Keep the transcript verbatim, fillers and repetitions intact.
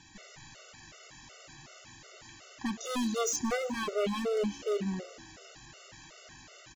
Какие есть новые военные фильмы?